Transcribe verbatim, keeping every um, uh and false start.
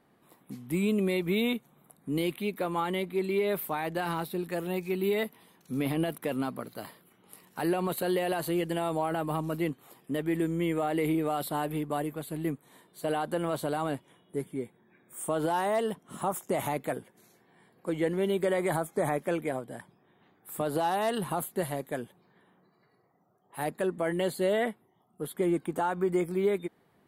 दीन में भी नेकी कमाने के लिए, फायदा हासिल करने के लिए मेहनत करना पड़ता है। अल्लाहुम्मा सल्ली अला सय्यदना मौलाना मुहम्मदिन नबील उम्मी वालिही व असहाबिही बारिक वसल्लिम सलातन व सलाम। देखिए फ़ज़ाइल हफ्ते हैकल, कोई जनवी नहीं करेगा कि हफ्ते हैकल क्या होता है। फ़ज़ाइल हफ्ते हैकल, हैकल पढ़ने से उसके ये किताब भी देख लीजिए कि